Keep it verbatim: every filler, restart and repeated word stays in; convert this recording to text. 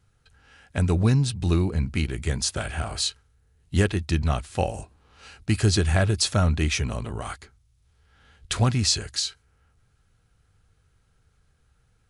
And the winds blew and beat against that house, yet it did not fall, because it had its foundation on the rock. twenty-six.